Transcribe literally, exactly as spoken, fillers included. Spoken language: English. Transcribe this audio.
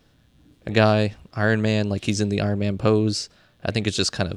a guy, Iron Man, like he's in the Iron Man pose. I think it's just kind of